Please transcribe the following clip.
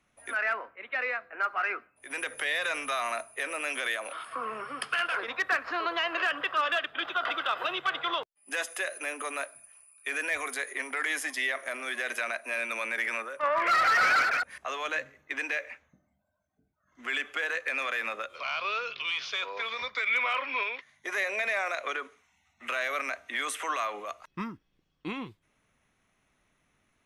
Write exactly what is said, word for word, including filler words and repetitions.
അറിയാമോ? എനിക്കറിയാം. എന്നാ പറയൂ. ഇതിന്റെ പേരെന്താണ് എന്ന് നിങ്ങൾക്ക് അറിയാമോ? എനിക്ക് ടെൻഷൻ ഒന്നും, ഞാൻ രണ്ട് കാലം അടുപ്പിച്ച് കത്തിക്കിട്ടോ, അപ്പൊ നീ പഠിക്കുള്ളൂ. ജസ്റ്റ് നിങ്ങൾക്കൊന്ന് ഇതിനെ കുറിച്ച് ഇൻട്രൊഡ്യൂസ് ചെയ്യാം എന്ന് വിചാരിച്ചാണ് ഞാൻ ഇന്ന് വന്നിരിക്കുന്നത്. അതുപോലെ ഇതിന്റെ വിളിപ്പേര് എന്ന് പറയുന്നത്, ഇത് എങ്ങനെയാണ് ഒരു ഡ്രൈവറിന് യൂസ്ഫുൾ ആവുക?